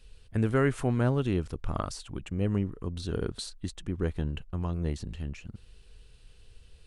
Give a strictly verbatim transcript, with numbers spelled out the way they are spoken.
And the very formality of the past, which memory observes, is to be reckoned among these intentions.